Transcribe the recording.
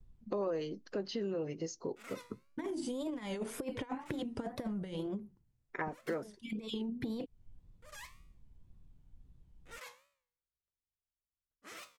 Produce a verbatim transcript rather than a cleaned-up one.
Oi, continue, desculpa. Imagina, eu fui pra Pipa também. Ah, pronto. Hospedei em Pipa.